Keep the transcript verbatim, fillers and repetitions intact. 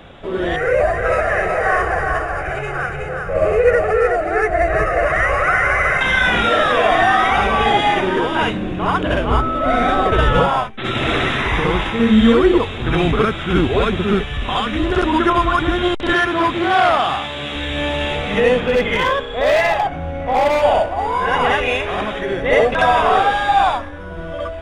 そしていよいよポケモンブラックツーホワイトツー初めてポケモンを手に入れる時だ。記念すべきえおお何何楽しみです。